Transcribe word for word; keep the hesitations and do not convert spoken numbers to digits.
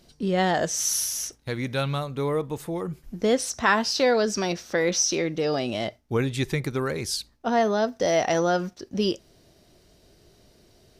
Yes. Have you done Mount Dora before? This past year was my first year doing it. What did you think of the race? Oh, I loved it. I loved the